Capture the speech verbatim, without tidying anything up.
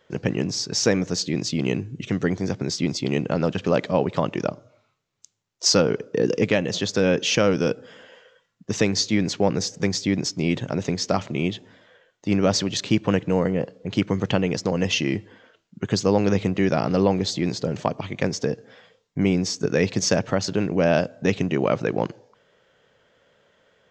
opinions. It's the same with the students' union. You can bring things up in the students' union, and they'll just be like, "Oh, we can't do that." So again, it's just to show that the things students want, the things students need, and the things staff need, the university will just keep on ignoring it and keep on pretending it's not an issue, because the longer they can do that and the longer students don't fight back against it, means that they can set a precedent where they can do whatever they want.